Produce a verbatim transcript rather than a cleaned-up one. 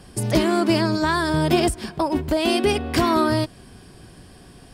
Still being loudest, oh baby, call it.